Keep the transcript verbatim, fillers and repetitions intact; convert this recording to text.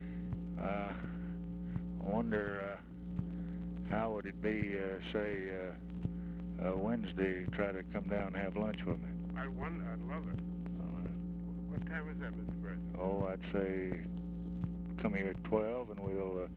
Uh, I wonder uh, how would it be, uh, say, uh, uh, Wednesday, try to come down and have lunch with me? I wonder, I'd love it. Uh, what time is that, Mister President? Oh, I'd say come here at twelve, and we'll uh,